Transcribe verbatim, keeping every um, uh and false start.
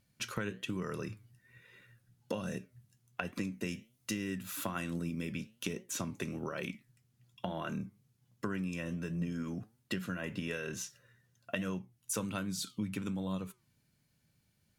credit too early. But I think they did finally maybe get something right on bringing in the new, different ideas. I know sometimes we give them a lot of